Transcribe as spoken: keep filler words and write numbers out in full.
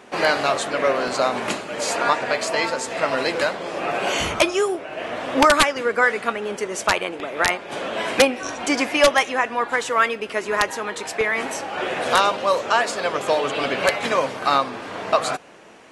And then that's whenever I was um, at the big stage, that's the Premier League then. And you were highly regarded coming into this fight anyway, right? I mean, did you feel that you had more pressure on you because you had so much experience? Um, well, I actually never thought I was going to be picked, you know. Um, that was